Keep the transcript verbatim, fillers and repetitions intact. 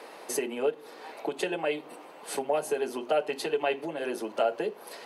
seniori cu cele mai frumoase rezultate, cele mai bune rezultate.